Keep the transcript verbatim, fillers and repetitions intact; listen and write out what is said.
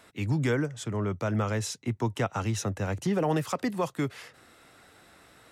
et Google, selon le palmarès Epocha Harris Interactive. Alors on est frappé de voir que